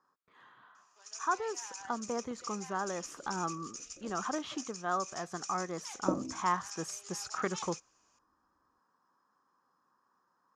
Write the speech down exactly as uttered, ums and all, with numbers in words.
How does um, Beatriz Gonzalez, um, you know, how does she develop as an artist um, past this this critical